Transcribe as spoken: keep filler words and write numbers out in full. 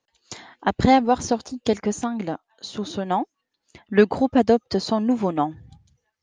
Après avoir sorti quelques singles sous ce nom, le groupe adopte son nouveau nom.